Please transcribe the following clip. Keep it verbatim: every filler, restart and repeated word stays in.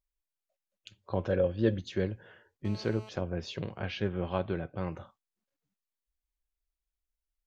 Quant à leur vie habituelle, une seule observation achèvera de la peindre.